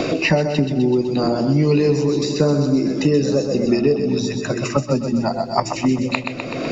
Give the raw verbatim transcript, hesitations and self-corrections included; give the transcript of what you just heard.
cyateguwe na New Level isanzwe iteza imbere muzika ifatanya na Afrique.